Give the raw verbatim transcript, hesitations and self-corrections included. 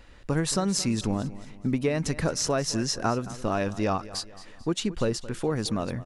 But her son seized one, and began to cut slices out of the thigh of the ox, which he placed before his mother.